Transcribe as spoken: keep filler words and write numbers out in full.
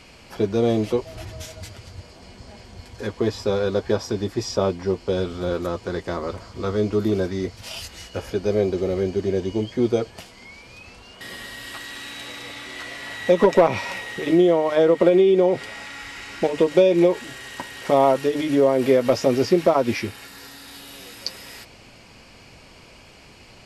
Freddamento, e questa è la piastra di fissaggio per la telecamera, la ventolina di raffreddamento con una ventolina di computer. Ecco qua il mio aeroplanino, molto bello, fa dei video anche abbastanza simpatici.